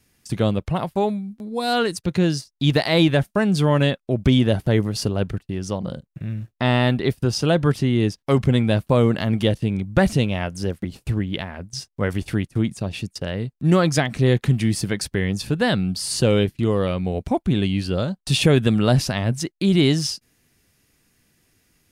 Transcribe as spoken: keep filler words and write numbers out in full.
to go on the platform? Well, it's because either A, their friends are on it, or B, their favorite celebrity is on it. Mm. And if the celebrity is opening their phone and getting betting ads every three ads, or every three tweets, I should say, not exactly a conducive experience for them. So if you're a more popular user, to show them less ads, it is